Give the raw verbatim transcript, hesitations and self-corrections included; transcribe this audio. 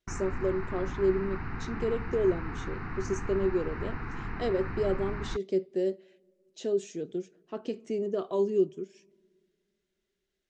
masraflarını karşılayabilmek için gerekli olan bir şey. Bu sisteme göre de. Evet, bir adam bir şirkette çalışıyordur, hak ettiğini de alıyordur.